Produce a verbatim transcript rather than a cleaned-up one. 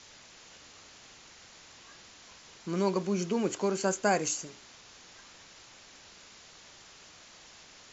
много будешь думать скоро состаришься